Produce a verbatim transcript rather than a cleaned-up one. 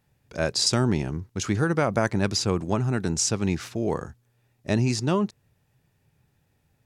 at Sirmium, which we heard about back in episode one hundred seventy-four, and he's known